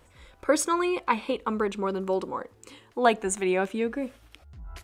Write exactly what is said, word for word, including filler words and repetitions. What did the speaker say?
Personally, I hate Umbridge more than Voldemort. Like this video if you agree.